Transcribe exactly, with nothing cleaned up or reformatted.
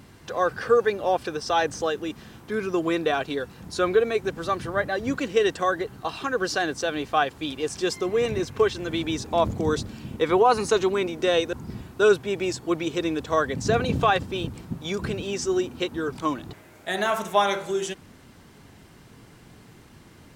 are curving off to the side slightly due to the wind out here. So I'm going to make the presumption right now you could hit a target one hundred percent at seventy-five feet. It's just the wind is pushing the B Bs off course. If it wasn't such a windy day, those B Bs would be hitting the target. seventy-five feet, you can easily hit your opponent. And now for the final conclusion.